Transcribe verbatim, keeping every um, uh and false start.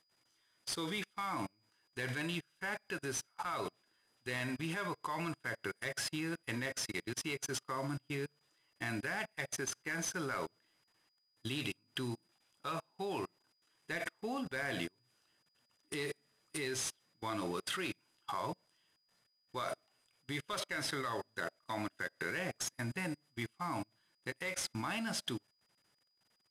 So we found that when you factor this out, then we have a common factor x here and x here. You see x is common here, and that x's cancel out, leading to a whole. That whole value is one over three. How? Well, we first cancelled out that common factor x, and then we found that x minus two